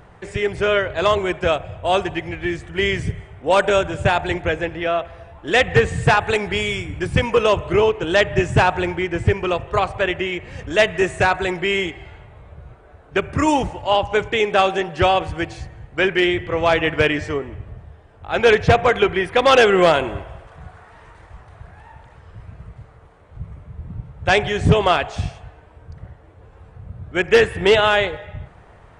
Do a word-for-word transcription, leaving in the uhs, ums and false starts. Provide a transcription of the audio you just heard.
C M sir, along with uh, all the dignitaries, please water the sapling present here. Let this sapling be the symbol of growth. Let this sapling be the symbol of prosperity. Let this sapling be the proof of fifteen thousand jobs which will be provided very soon. Andaru chappatlu please. Come on everyone. Thank you so much. With this, may I